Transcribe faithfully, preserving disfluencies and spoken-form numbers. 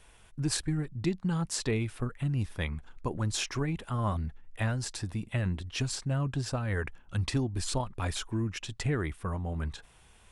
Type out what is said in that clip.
The Spirit did not stay for anything, but went straight on, as to the end just now desired, until besought by Scrooge to tarry for a moment.